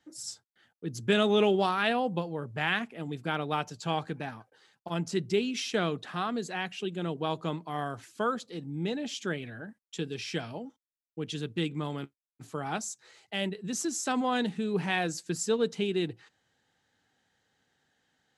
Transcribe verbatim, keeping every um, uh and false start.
It's been a little while, but we're back and we've got a lot to talk about. On today's show, Tom is actually going to welcome our first administrator to the show, which is a big moment for us. And this is someone who has facilitated